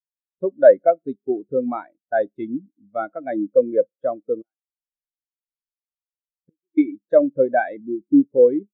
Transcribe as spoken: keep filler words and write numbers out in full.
thúc đẩy các dịch vụ thương mại, tài chính và các ngành công nghiệp trong tương lai. Trong thời đại bù chi phối